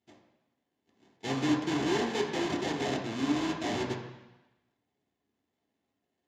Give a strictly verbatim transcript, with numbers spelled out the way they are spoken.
And we can really take somebody like you,